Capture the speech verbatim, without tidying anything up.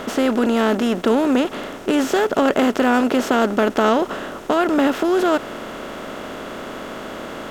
سے بنیادی دو میں عزت اور احترام کے ساتھ برتاؤ اور محفوظ اور